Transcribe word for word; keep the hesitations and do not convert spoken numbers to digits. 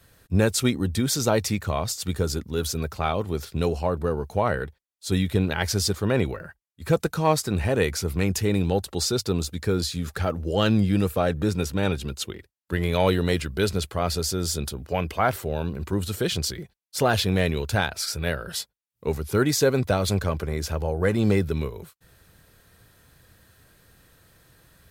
NetSuite reduces I T costs because it lives in the cloud with no hardware required, so you can access it from anywhere. You cut the cost and headaches of maintaining multiple systems because you've got one unified business management suite. Bringing all your major business processes into one platform improves efficiency, slashing manual tasks and errors. Over thirty-seven thousand companies have already made the move.